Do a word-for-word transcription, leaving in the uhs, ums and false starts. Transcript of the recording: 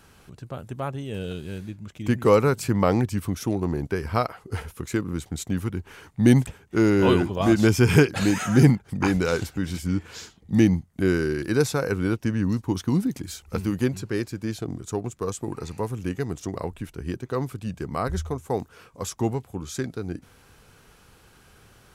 Det er bare det, er bare det jeg, jeg lidt måske... Det gør der til mange af de funktioner, man en dag har. For eksempel, hvis man sniffer det. Men... Øh, oh, jo, men, altså, men, men, men, nej, spøg til side. Men øh, ellers så er det netop det, vi er ude på, skal udvikles. Altså det er jo igen tilbage til det, som Torbens spørgsmål. Altså hvorfor lægger man sådan nogle afgifter her? Det gør man, fordi det er markedskonform og skubber producenterne